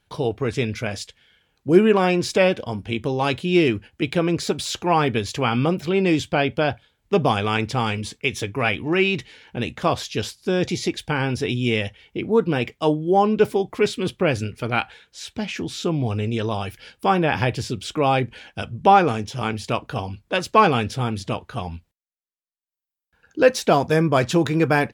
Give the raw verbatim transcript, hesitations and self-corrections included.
corporate interest. We rely instead on people like you becoming subscribers to our monthly newspaper, The Byline Times. It's a great read and it costs just thirty-six pounds a year. It would make a wonderful Christmas present for that special someone in your life. Find out how to subscribe at byline times dot com. That's byline times dot com. Let's start then by talking about